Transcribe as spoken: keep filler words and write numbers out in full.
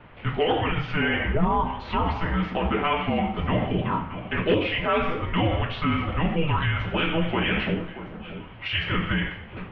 Garwin is saying, servicing this on behalf of the note holder, and all she has is the note which says the note holder is Landhome Financial. She's gonna think